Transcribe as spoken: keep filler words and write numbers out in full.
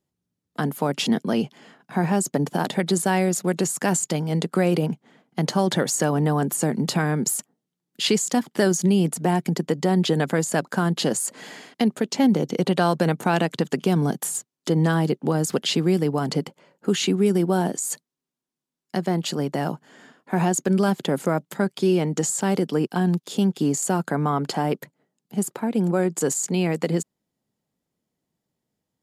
Unfortunately, her husband thought her desires were disgusting and degrading, and told her so in no uncertain terms. She stuffed those needs back into the dungeon of her subconscious and pretended it had all been a product of the gimlets, denied it was what she really wanted, who she really was. Eventually, though, her husband left her for a perky and decidedly unkinky soccer mom type, his parting words a sneer that his